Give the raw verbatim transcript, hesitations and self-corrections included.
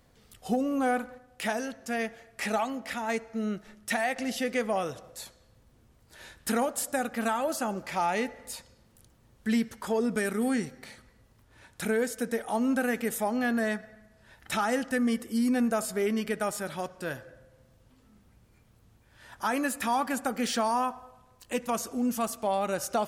Hunger, Kälte, Krankheiten, tägliche Gewalt. Trotz der Grausamkeit blieb Kolbe ruhig, tröstete andere Gefangene, teilte mit ihnen das wenige, das er hatte. Eines Tages, da geschah etwas Unfassbares. Da